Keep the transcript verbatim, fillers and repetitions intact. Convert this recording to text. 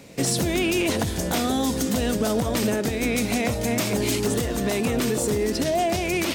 It's free, oh, where I wanna be, is living in the city.